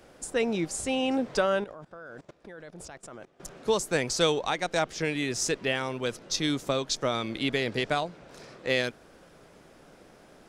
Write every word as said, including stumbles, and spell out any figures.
Thing you've seen, done, or heard here at OpenStack Summit? Coolest thing. So I got the opportunity to sit down with two folks from eBay and PayPal, and